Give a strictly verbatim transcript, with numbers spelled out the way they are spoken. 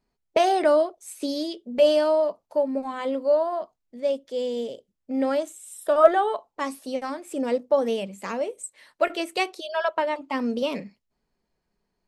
pero sí veo como algo de que no es solo pasión, sino el poder, ¿sabes? Porque es que aquí no lo pagan tan bien.